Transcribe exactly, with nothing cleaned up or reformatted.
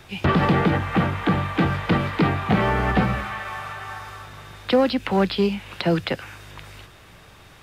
Georgie Porgy Toto.